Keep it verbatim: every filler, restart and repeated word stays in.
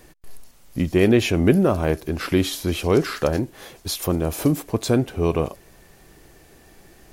Die dänische Minderheit in Schleswig-Holstein ist von der fünf Prozent Hürde